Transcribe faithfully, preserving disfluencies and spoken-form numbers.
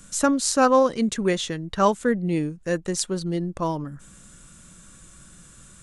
Some subtle intuition, Telford knew that this was Min Palmer.